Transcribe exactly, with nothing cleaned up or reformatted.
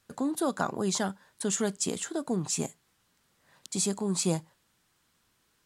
工作岗位上做出了杰出的贡献。这些贡献